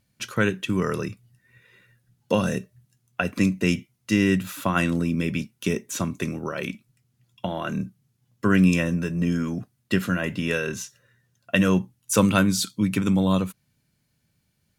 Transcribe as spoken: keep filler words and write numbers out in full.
credit too early. But I think they did finally maybe get something right on bringing in the new, different ideas. I know sometimes we give them a lot of